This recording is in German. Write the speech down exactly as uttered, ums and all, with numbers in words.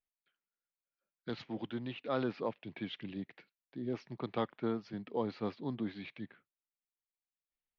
Es wurde nicht alles auf den Tisch gelegt, die ersten Kontakte sind äußerst undurchsichtig.